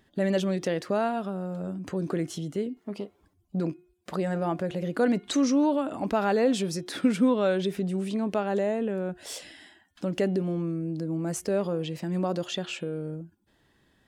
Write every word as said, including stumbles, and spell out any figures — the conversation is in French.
l'aménagement du territoire, euh, pour une collectivité. Ok. Donc, pour rien avoir un peu avec l'agricole, mais toujours en parallèle, je faisais toujours, euh, j'ai fait du woofing en parallèle. Euh, dans le cadre de mon, de mon master, euh, j'ai fait un mémoire de recherche euh,